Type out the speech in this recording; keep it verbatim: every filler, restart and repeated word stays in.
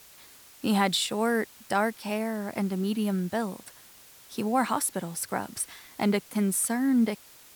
He had short, dark hair and a medium build. He wore hospital scrubs and a concerned